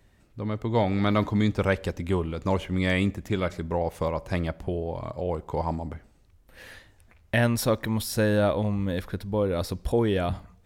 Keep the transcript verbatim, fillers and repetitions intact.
De är på gång, men de kommer ju inte räcka till guldet. Norrköping är inte tillräckligt bra för att hänga på A I K och Hammarby. En sak jag måste säga om I F K Göteborg, alltså Poja.